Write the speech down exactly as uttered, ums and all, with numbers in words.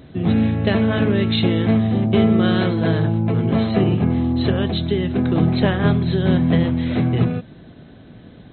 Direction in my life, gonna see such difficult times ahead.